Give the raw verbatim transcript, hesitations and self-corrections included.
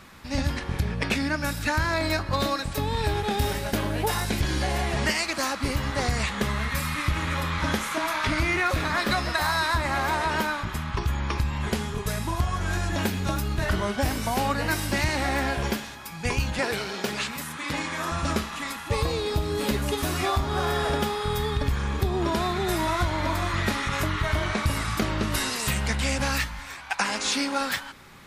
그러면 달려오는 내가 답인데 필요한 건 나야. 그걸 왜 모르는 건데 그걸 왜 모르는데 Major 생각해봐 아쉬워